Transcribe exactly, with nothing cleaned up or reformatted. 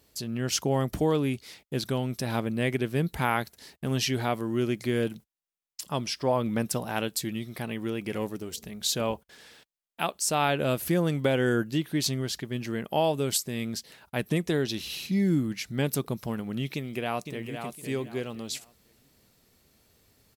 and you're scoring poorly is going to have a negative impact unless you have a really good, um, strong mental attitude, and you can kind of really get over those things. So outside of feeling better, decreasing risk of injury, and all of those things, I think there's a huge mental component when you can get out there, you can feel good on those